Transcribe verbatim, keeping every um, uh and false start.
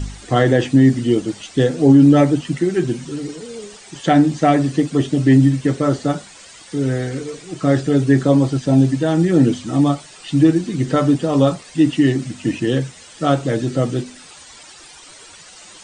paylaşmayı biliyorduk. İşte oyunlarda çünkü öyledir. Sen sadece tek başına bencillik yaparsan e, karşı taraf zevk almasa senle bir daha niye oynuyorsun? Ama şimdi öyle değil ki, tableti alan geçiyor bir köşeye, saatlerce tablet